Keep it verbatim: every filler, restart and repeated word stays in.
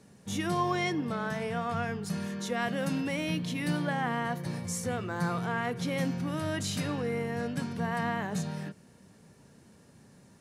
You in my arms, try to make you laugh. Somehow I can put you in the past.